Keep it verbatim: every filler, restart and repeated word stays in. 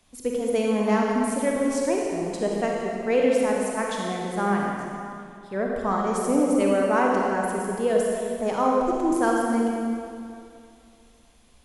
is because they were now considerably strengthened to effect with greater satisfaction their designs. Hereupon, as soon as they were arrived at Gracias a Dios, they all put themselves in a